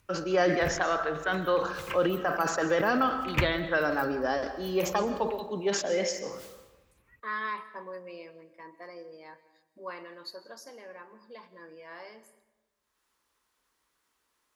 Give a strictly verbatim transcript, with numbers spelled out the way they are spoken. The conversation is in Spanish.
Los días ya estaba pensando, ahorita pasa el verano y ya entra la Navidad. Y estaba un poco curiosa de esto. Ah, está muy bien, me encanta la idea. Bueno, nosotros celebramos las Navidades